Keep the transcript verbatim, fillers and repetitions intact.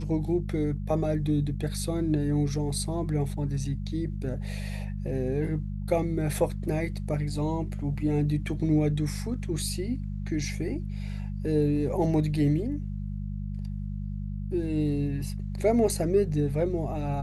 regroupe euh, pas mal de, de personnes et on joue ensemble, on fait des équipes euh, comme Fortnite par exemple, ou bien des tournois de foot aussi que je fais euh, en mode gaming. Et vraiment, ça m'aide vraiment à